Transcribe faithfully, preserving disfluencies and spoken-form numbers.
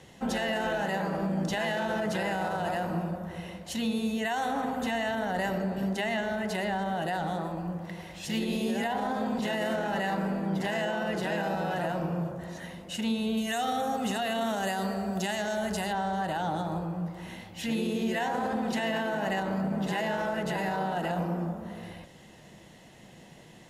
Jaya Ram, Jaya Jaya Ram, Shri Ram Jaya Ram, Jaya Jaya Ram, Shri Ram Jaya Ram, Jaya Jaya Ram, Shri Ram Jaya Ram, Jaya Jaya Ram, Shri Ram Jaya Ram, Jaya Jaya Ram.